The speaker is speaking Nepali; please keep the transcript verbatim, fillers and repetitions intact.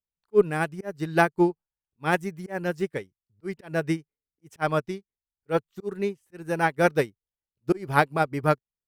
को नादिया जिल्लाको माजिदिया नजिकै दुईटा नदी इछामती र चुर्नी सिर्जना गर्दै दुई भागमा विभक्त